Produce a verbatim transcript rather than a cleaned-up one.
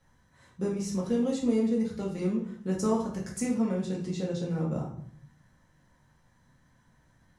במסמכים רשמיים שנכתבים לצורך התקציב הממשלתי של השנה הבאה.